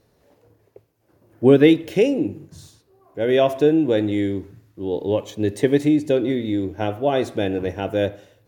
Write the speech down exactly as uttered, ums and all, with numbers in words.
Were they kings? Very often when you watch nativities, don't you, you have wise men and they have their